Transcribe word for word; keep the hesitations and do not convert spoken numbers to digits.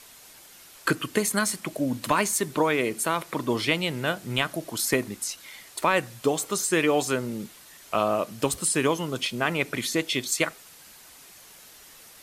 като те снасят около двайсет броя яйца в продължение на няколко седмици. Това е доста сериозен, а, доста сериозно начинание, при все, че всяк